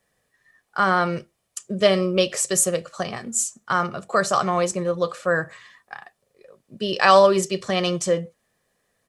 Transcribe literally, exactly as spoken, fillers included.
um, then make specific plans. Um, of course, I'm always going to look for, uh, be, I'll always be planning to